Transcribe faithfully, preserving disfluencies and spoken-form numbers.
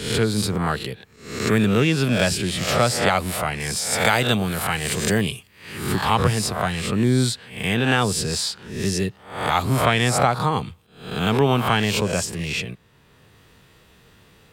goes into the market. Join the millions of investors who trust Yahoo Finance to guide them on their financial journey. For comprehensive financial news and analysis, visit yahoo finance dot com, the number one financial destination.